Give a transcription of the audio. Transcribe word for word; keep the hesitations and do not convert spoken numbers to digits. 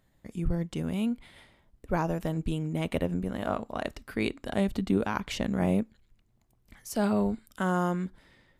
you were doing, rather than being negative and being like, oh, well, I have to create, I have to do action, right? So, um,